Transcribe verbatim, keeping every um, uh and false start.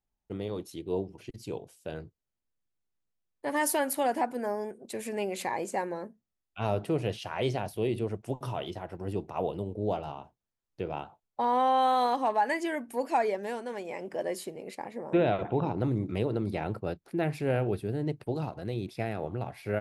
没有及格，五十九分。那他算错了，他不能就是那个啥一下吗？啊，就是啥一下，所以就是补考一下，这不是就把我弄过了，对吧？哦，好吧，那就是补考也没有那么严格的去那个啥，是吗？对啊，补考那么没有那么严格，但是我觉得那补考的那一天呀，我们老师